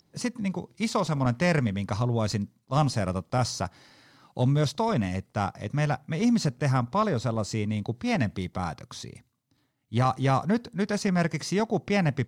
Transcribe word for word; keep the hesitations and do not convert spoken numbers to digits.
sitten niin kuin iso semmoinen termi, minkä haluaisin lanseerata tässä, on myös toinen, että, että meillä, me ihmiset tehdään paljon sellaisia niin kuin pienempiä päätöksiä. Ja, ja nyt, nyt esimerkiksi joku pienempi